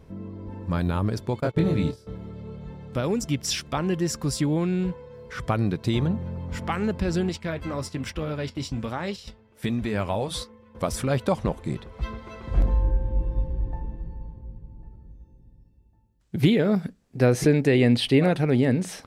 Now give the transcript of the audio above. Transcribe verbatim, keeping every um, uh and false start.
Mein Name ist Burkhard Benewies. Bei uns gibt es spannende Diskussionen, spannende Themen, spannende Persönlichkeiten aus dem steuerrechtlichen Bereich. Finden wir heraus, was vielleicht doch noch geht. Wir, das sind der Jens Stehnert. Hallo Jens.